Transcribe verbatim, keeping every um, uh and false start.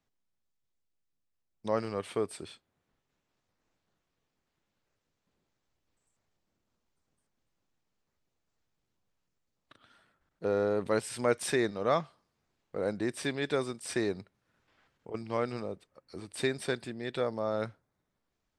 neunhundertvierzig. Äh, weil es ist mal zehn, oder? Weil ein Dezimeter sind zehn. Und neunhundert, also zehn Zentimeter mal.